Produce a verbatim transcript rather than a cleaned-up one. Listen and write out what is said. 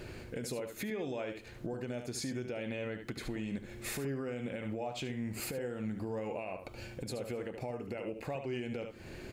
And so I feel like we're going to have to see the dynamic between Frieren and watching Farron grow up. And so I feel like a part of that will probably end up